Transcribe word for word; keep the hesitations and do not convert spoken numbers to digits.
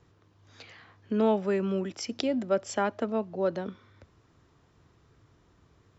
новые мультики двадцатого года